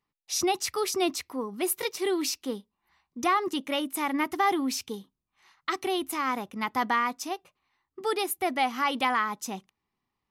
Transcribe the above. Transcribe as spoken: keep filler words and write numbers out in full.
Šnečku, šnečku, vystrč hrůšky, dám ti krejcar na tvarůžky. A krejcárek na tabáček, bude z tebe hajdaláček.